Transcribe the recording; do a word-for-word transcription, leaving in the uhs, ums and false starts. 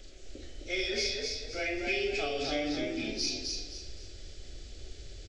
is twenty thousand rupees.